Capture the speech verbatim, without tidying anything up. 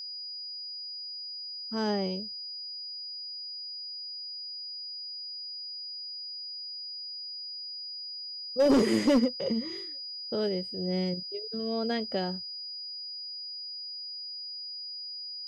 はい。そうですね。自分もなんか、